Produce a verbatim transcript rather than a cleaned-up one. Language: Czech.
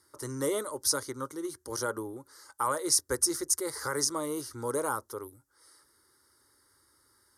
nejen obsah jednotlivých pořadů, ale i specifické charisma jejich moderátorů.